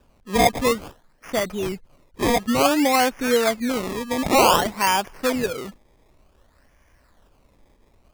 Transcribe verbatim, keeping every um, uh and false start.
Let his, said he, have no more fear of me than I have for you.